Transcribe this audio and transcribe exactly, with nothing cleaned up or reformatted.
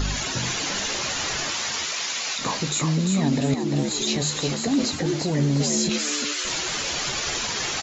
Хоть у меня, дорогой, сейчас тут дам тебе больно и сильно.